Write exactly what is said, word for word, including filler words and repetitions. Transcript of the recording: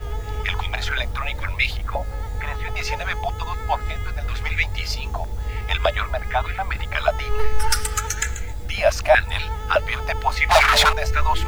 El comercio electrónico en México creció en diecinueve punto dos por ciento en el dos mil veinticinco, el mayor mercado en América Latina. Díaz-Canel advierte posible acción de Estados Unidos.